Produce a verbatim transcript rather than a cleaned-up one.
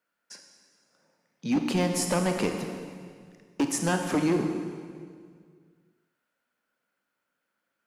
You can't stomach it. It's not for you.